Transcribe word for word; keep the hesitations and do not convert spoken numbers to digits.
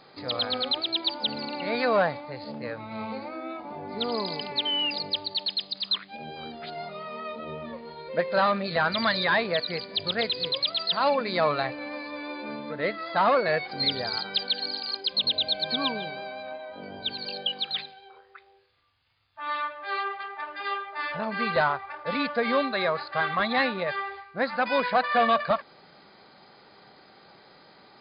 Joa, e io a este io Beklaw Milano man jij het is Suret Saul jola Suret Saul het Mila Tu Nou Mila Rīta junda jau skan man jāiet Nu es dabūšu atkal no kap